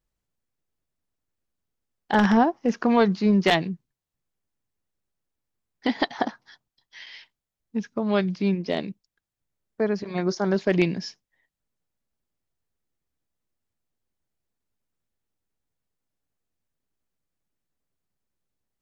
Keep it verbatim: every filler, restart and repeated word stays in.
Ajá, es como el yin yang. Es como el yin yang. Pero sí me gustan los felinos.